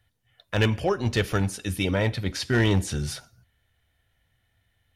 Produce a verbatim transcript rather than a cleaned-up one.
An important difference is the amount of experiences.